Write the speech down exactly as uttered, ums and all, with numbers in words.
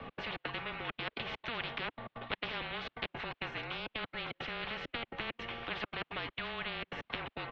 de memoria histórica, manejamos enfoques de niños, de niños y adolescentes, personas mayores, enfoques